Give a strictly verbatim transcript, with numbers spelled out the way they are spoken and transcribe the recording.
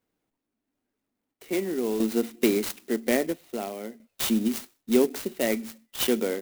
Thin rolls of paste prepare the flour, cheese, yolks of eggs, sugar,